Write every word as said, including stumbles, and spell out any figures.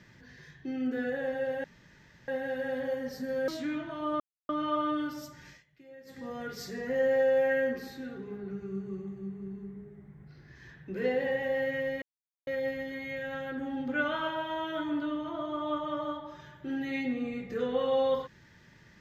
desejos que esparcen su luz. Ve alumbrando, niñito